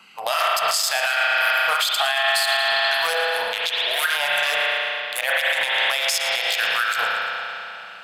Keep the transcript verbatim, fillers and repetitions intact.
love to set up your first time so you can do it and get you oriented, get everything in place, and get your virtual